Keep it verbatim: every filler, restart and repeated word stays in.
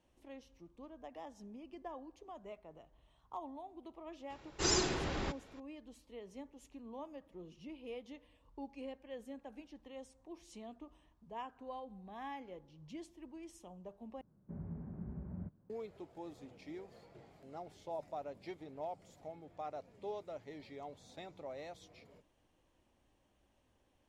infraestrutura da Gasmig da última década. Ao longo do projeto, foram construídos trezentos quilômetros de rede, o que representa vinte e três por cento da atual malha de distribuição da companhia. Muito positivo, não só para Divinópolis, como para toda a região centro-oeste.